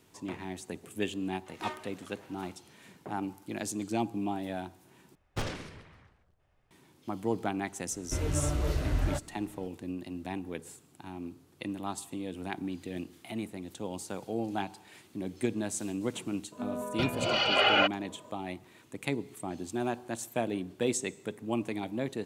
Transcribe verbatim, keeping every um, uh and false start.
in your house, they provision that, they update it at night. Um, you know, as an example, my uh, my broadband access has increased tenfold in, in bandwidth um, in the last few years without me doing anything at all. So all that, you know, goodness and enrichment of the infrastructure is being managed by the cable providers. Now that that's fairly basic, but one thing I've noticed